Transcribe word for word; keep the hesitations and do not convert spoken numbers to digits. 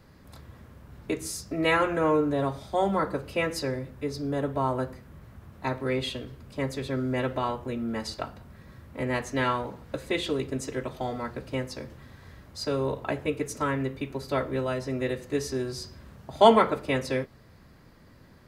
It's now known that a hallmark of cancer is metabolic aberration. Cancers are metabolically messed up, and that's now officially considered a hallmark of cancer. So I think it's time that people start realizing that if this is a hallmark of cancer,